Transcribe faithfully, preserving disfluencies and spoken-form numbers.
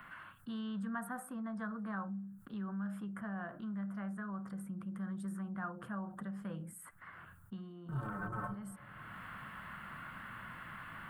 e de uma assassina de aluguel. E uma fica indo atrás da outra, assim, tentando desvendar o que a outra fez. E é muito interessante.